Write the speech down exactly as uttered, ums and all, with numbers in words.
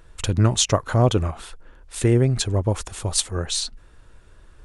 had not struck hard enough, fearing to rub off the phosphorus.